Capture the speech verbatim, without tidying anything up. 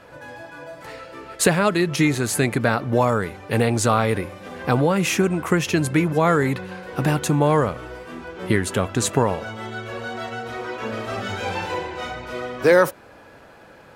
So how did Jesus think about worry and anxiety? And why shouldn't Christians be worried about tomorrow? Here's Doctor Sproul. There